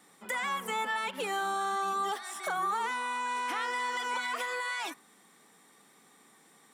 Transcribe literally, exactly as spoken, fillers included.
Dancing like you. Oh,